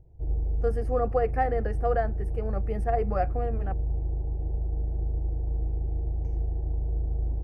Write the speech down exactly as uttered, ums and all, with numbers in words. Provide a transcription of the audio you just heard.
Entonces uno puede caer en restaurantes que uno piensa, ay, voy a comerme una